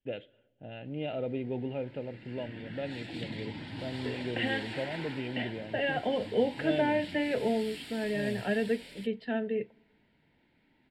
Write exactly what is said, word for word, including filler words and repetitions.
der. Ee, niye arabayı Google haritalar kullanmıyor? Ben niye kullanıyorum? Ben niye görmüyorum falan da diyebilir yani. Ya, o, o kadar yani. Şey olmuşlar yani. Evet. Arada geçen bir